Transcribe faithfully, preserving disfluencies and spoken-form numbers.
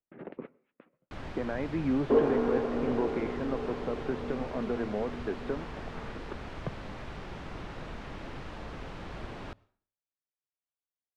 Can I be used to request invocation of the subsystem on the remote system?